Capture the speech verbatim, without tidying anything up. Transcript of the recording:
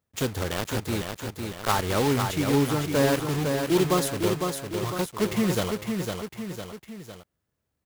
धड्याखातीर कार्यावळींची येवजण तयार करून उर्बा सोदप म्हाका कठीण जाला